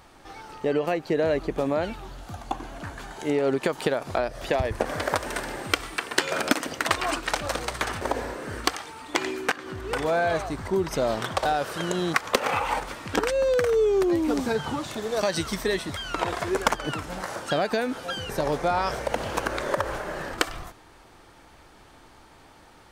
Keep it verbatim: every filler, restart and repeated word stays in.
Il y a le rail qui est là, là qui est pas mal. Et euh, le curb qui est là. Ah, Pierre arrive. Ouais, c'était cool ça. Ah, fini. Comme ça trop, je suis ah, j'ai kiffé la chute. Ça va quand même? Ça repart.